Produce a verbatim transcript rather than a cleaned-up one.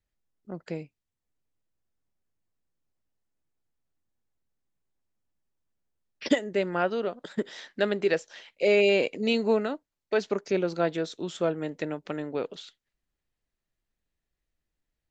Ok. De maduro. No mentiras. Eh, ninguno, pues porque los gallos usualmente no ponen huevos.